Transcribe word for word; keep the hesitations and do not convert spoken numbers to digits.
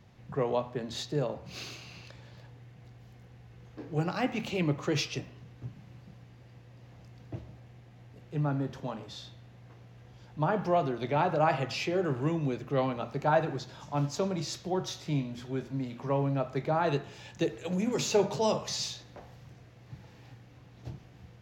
grow up in still. When I became a Christian in my mid-twenties, my brother, the guy that I had shared a room with growing up, the guy that was on so many sports teams with me growing up, the guy that, that we were so close,